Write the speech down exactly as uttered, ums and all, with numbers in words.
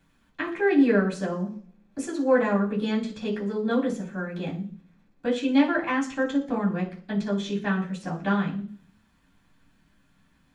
After a year or so, Missus Wardour began to take a little notice of her again, but she never asked her to Thornwick until she found herself dying.